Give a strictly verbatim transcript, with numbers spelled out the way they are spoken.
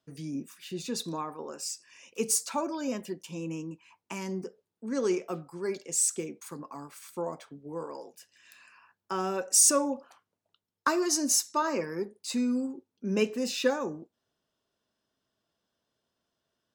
Vive. She's just marvelous. It's totally entertaining and really a great escape from our fraught world. Uh, so I was inspired to make this show.